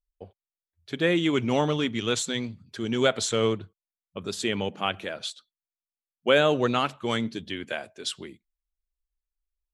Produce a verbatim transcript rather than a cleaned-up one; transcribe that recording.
Today, you would normally be listening to a new episode of the C M O podcast. Well, we're not going to do that this week.